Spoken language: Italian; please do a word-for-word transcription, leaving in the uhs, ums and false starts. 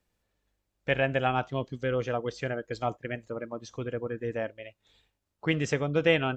per renderla un attimo più veloce la questione, perché sennò altrimenti dovremmo discutere pure dei termini. Quindi secondo te non,